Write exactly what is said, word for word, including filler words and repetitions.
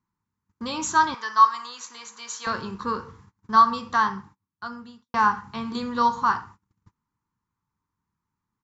Names found in the nominees' list this year include Naomi Tan, Ng Bee Kia, and Lim Loh Huat.